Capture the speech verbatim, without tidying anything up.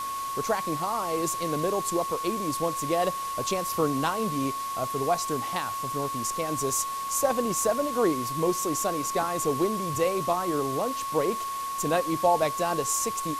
We're tracking highs in the middle to upper eighties once again. A chance for ninety uh, for the western half of northeast Kansas. seventy-seven degrees, mostly sunny skies, a windy day by your lunch break. Tonight we fall back down to sixty.